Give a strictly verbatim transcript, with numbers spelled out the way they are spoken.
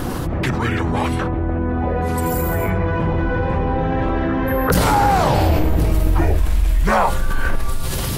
Get ready to run. Go! Now!